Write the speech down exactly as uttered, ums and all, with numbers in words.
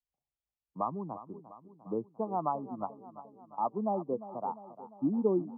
まもなく列車が参ります。危ないですから黄色い